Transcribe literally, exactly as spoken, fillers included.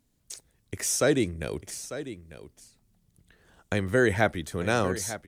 exciting note, exciting note, I'm very happy to announce happy